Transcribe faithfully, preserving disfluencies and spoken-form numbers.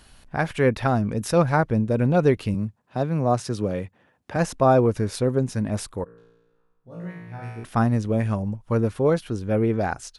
After a time it so happened that another king, having lost his way, passed by with his servants and escort, wondering how he would find his way home, for the forest was very vast.